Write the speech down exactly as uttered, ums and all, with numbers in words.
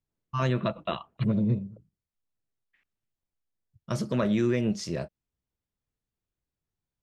ああ、よかった。あそこ、まあ、遊園地や、